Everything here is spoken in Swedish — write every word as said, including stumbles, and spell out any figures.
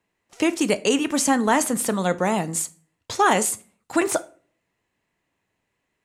fifty to eighty percent less than similar brands. Plus, Quince...